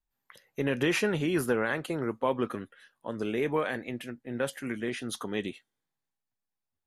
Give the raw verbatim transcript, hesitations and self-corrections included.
In addition, he is the ranking Republican on the Labor and Industrial Relations Committee.